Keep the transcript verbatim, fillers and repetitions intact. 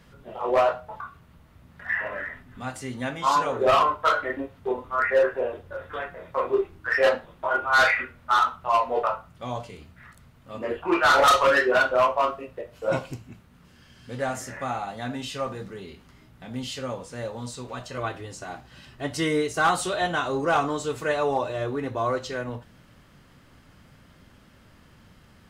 Mate, nyami shiro. Okay. Okay. Meda sipa, nyami shiro bebre. Nyami shiro say wonso wachira wadwen sa. Enti sa so e na owura no so frɛ e wo we ne ba oro kire no.